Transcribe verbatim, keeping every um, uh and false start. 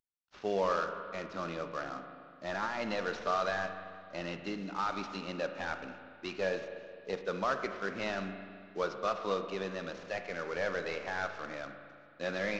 for Antonio Brown. And I never saw that, and it didn't obviously end up happening. Because if the market for him was Buffalo giving them a second or whatever they have for him, then there ain't